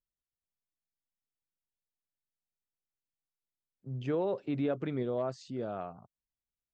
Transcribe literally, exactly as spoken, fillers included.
Yo iría primero hacia,